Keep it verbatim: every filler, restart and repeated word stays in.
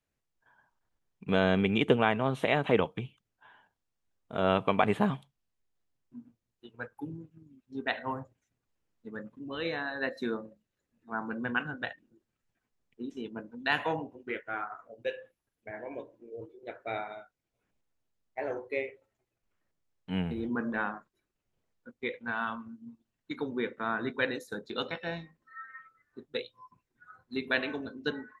mà mình nghĩ tương lai nó sẽ thay đổi. Ờ, còn bạn thì sao? Thì mình cũng như bạn thôi, thì mình cũng mới à, ra trường, và mình may mắn hơn bạn tí, thì mình cũng đã có một công việc à, ổn định và có một nguồn thu nhập à, khá là ok. Ừ. Thì mình à, thực hiện à, cái công việc à, liên quan đến sửa chữa các cái thiết bị liên quan đến công nghệ thông tin.